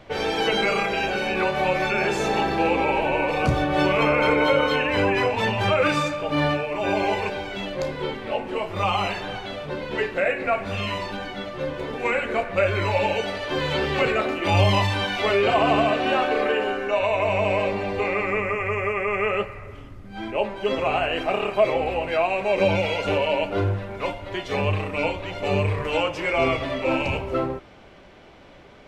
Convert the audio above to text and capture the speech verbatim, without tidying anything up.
Quel cappello, quella chioma, quell'aria brillante, non piovrai farfallone amoroso, notte e giorno di torno girando.